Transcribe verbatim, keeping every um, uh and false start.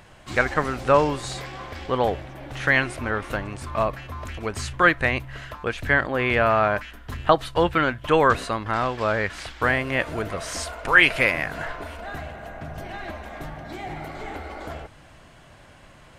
You gotta cover those little transmitter things up with spray paint, which apparently uh, helps open a door somehow by spraying it with a spray can.